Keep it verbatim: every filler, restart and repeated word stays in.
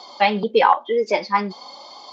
转仪表，就是检查你